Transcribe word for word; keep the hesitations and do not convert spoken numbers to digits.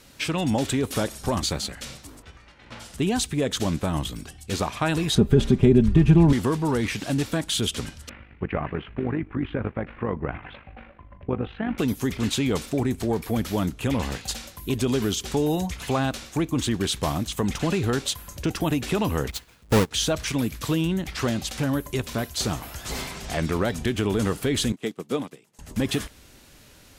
Multi-effect processor. The S P X one thousand is a highly sophisticated digital reverberation and effect system which offers forty preset effect programs. With a sampling frequency of forty-four point one kilohertz, it delivers full, flat frequency response from twenty hertz to twenty kilohertz for exceptionally clean, transparent effect sound. And direct digital interfacing capability makes it